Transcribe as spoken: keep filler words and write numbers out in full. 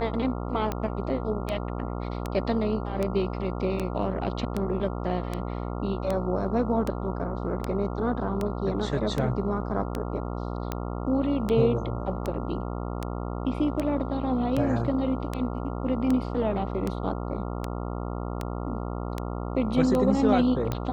मैंने मारा नहीं था, वो क्या कहता नहीं सारे देख रहे थे और अच्छा थोड़ी लगता है, ये है वो है। भाई बहुत ड्रामा करा उस लड़के ने, इतना ड्रामा किया ना, अच्छा मेरा अच्छा पूरा दिमाग खराब कर दिया। पूरी ओ डेट बाबा अब कर दी, इसी पे लड़ता रहा भाई, और उसके यार अंदर इतनी एनर्जी, पूरे दिन इससे लड़ा फिर इस बात पे। फिर जिन बस लोगों इतनी ने सी बात नहीं पे कहा